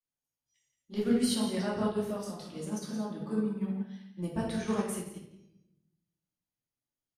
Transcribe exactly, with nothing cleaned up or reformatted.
L'évolution des rapports de force entre les instruments de communion n'est pas toujours acceptée.